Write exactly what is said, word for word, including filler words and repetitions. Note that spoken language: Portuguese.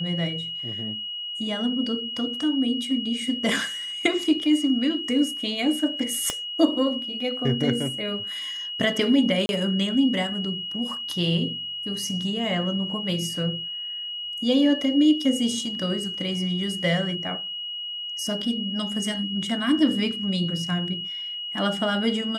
verdade. Uhum. E ela mudou totalmente o nicho dela. Eu fiquei assim, meu Deus, quem é essa pessoa? O que que aconteceu? Pra ter uma ideia, eu nem lembrava do porquê eu seguia ela no começo. E aí eu até meio que assisti dois ou três vídeos dela e tal. Só que não fazia, não tinha nada a ver comigo, sabe? Ela falava de uma